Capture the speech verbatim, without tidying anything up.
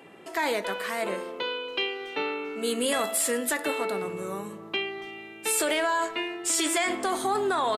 世界へと帰る。耳をつんざくほどの無音。それは自然と本能を